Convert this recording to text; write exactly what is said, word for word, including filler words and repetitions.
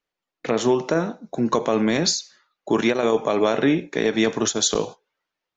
Resulta que un cop al mes corria la veu pel barri que hi havia processó.